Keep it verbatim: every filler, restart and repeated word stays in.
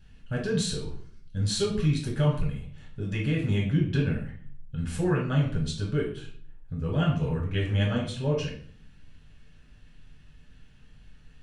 I did so, and so pleased the company that they gave me a good dinner, and four and ninepence to boot, and the landlord gave me a night's lodging.